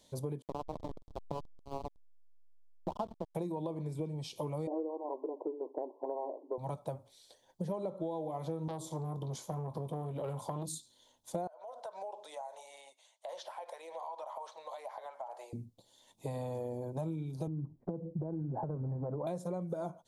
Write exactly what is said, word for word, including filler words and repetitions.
بالنسبه لي بصراحه وحتى الخليج والله بالنسبه لي مش اولويه قوي لو انا ربنا كرمني واشتغلت شغلانه بمرتب مش هقول لك واو علشان مصر برضه مش فاهم مرتباته قليل خالص، فمرتب مرضي يعني يعيش لحياه كريمه اقدر احوش منه اي حاجه لبعدين. آه، ده ال- ده ال- ده الهدف بالنسبه لي، ويا سلام بقى